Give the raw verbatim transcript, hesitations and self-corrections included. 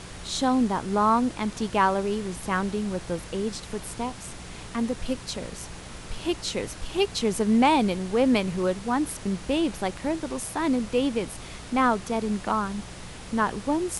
shone that long, empty gallery resounding with those aged footsteps, and the pictures, pictures, pictures of men and women who had once been babes like her little son and David's, now dead and gone. Not one